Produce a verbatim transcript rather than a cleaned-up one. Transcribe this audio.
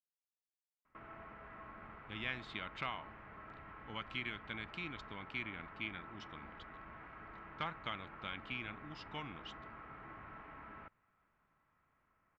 ja Yan Xiaozhao ovat kirjoittaneet kiinnostavan kirjan Kiinan uskonnosta. Tarkkaan ottaen Kiinan uskonnosta.